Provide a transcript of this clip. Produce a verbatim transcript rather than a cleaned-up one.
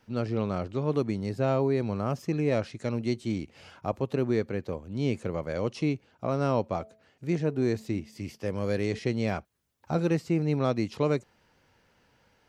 Množil náš dlhodobý nezáujem o násilie a šikanu detí a potrebuje preto nie krvavé oči, ale naopak, vyžaduje si systémové riešenia. Agresívny mladý človek